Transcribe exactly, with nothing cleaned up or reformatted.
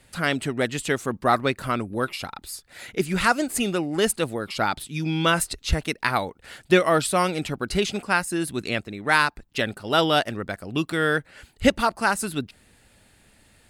time to register for BroadwayCon workshops. If you haven't seen the list of workshops, you must check it out. There are song interpretation classes with Anthony Rapp, Jen Colella, and Rebecca Luker, hip-hop classes with